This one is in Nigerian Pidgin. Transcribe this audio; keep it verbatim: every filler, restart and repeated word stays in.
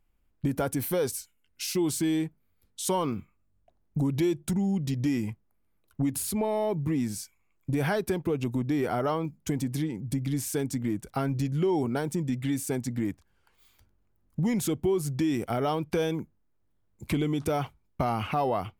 the thirty-first show say sun go dey through the day with small breeze. The high temperature go dey around twenty-three degrees centigrade and the low nineteen degrees centigrade. Wind suppose dey around ten kilometers per hour.